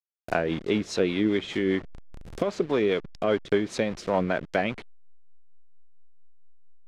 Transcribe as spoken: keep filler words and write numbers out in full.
a E C U issue, possibly a O two sensor on that bank.